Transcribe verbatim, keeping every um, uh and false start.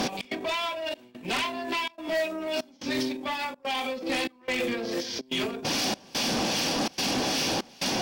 He bought it, ninety-nine murderers, sixty-five robbers, ten rapists. You're